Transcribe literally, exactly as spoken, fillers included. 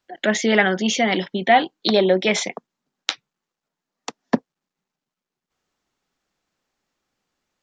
recibe la noticia en el hospital y enloquece.